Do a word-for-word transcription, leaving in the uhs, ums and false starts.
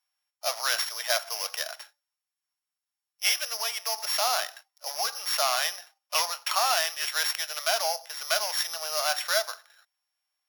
of risk that we have to look at. Even the way you build the sign. A wooden sign, over time, is riskier than a metal because the metal seemingly lasts forever.